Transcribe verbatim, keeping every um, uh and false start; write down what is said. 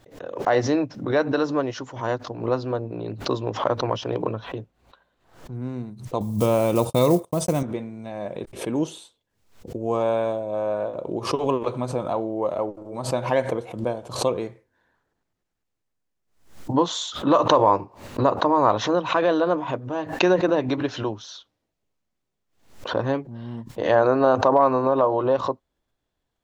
عايزين بجد لازم يشوفوا حياتهم ولازم ينتظموا في حياتهم عشان يبقوا ناجحين. مم. طب آه، لو خيروك مثلا بين آه، الفلوس و... وشغلك مثلا، او او مثلا حاجه انت بتحبها، تختار ايه؟ بص، لا طبعا، لا طبعا، علشان الحاجة اللي انا بحبها كده كده هتجيب لي فلوس. فاهم؟ مم. يعني انا طبعا انا لو ليا خطة